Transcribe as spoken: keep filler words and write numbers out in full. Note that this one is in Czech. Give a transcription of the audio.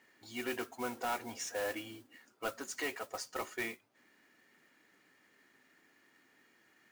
díly dokumentárních sérií, letecké katastrofy